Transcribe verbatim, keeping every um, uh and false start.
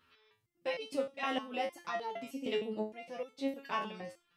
በኢትዮጵያ ለሁለት አዳዲስ ቴሌኮም ኦፕሬተሮች ፍቃድ ለመስጠት